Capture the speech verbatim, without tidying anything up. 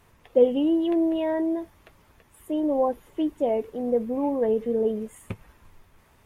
The reunion scene was featured in the Blu-ray release.